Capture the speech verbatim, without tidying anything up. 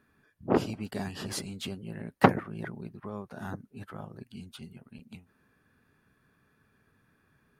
He began his engineering career with road and hydraulic engineering.